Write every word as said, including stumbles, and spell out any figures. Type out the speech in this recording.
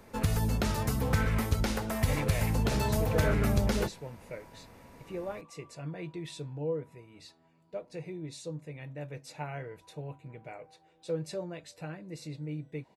Anyway, that's this one, folks. If you liked it, I may do some more of these. Doctor Who is something I never tire of talking about. So until next time, this is me, Big...